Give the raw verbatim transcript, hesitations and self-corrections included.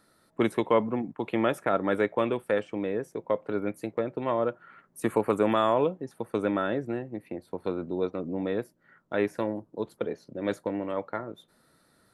Por isso que eu cobro um pouquinho mais caro. Mas aí quando eu fecho o mês, eu cobro trezentos e cinquenta uma hora. Se for fazer uma aula, e se for fazer mais, né? Enfim, se for fazer duas no, no mês, aí são outros preços, né? Mas como não é o caso.